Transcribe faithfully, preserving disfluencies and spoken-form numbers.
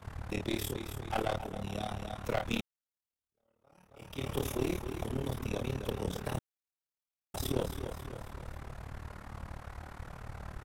de peso a la comunidad trapera. La verdad es que esto fue con un hostigamiento constante.